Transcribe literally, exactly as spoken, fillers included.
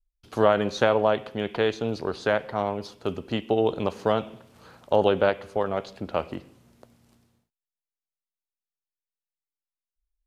providing satellite communications or SATCOMs to the people in the front all the way back to Fort Knox, Kentucky.